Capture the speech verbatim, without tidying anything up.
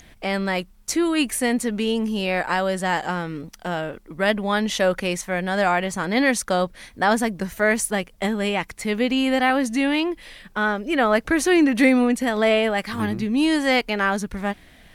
And like two weeks into being here, I was at um, a Red One showcase for another artist on Interscope. That was like the first like L A activity that I was doing. Um, you know, like pursuing the dream. We went to L A, like I want to mm-hmm. do music, and I was a professional.